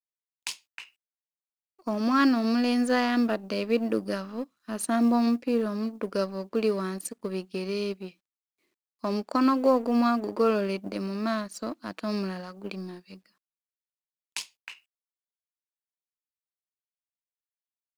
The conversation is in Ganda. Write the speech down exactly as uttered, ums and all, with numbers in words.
Omwana omulenzi ayambadde ebiddugavu asamba omupiira omuddugavu oguli wansi ku bigere bye. Omukono gwe ogumu agugololedde mu maaso ate omulala guli mabega.